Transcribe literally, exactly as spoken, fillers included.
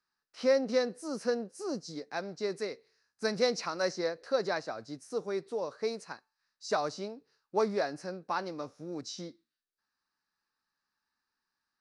天天自称自己 M J Z， 整天抢那些特价小鸡，吃灰做黑产，小心我远程把你们服务器。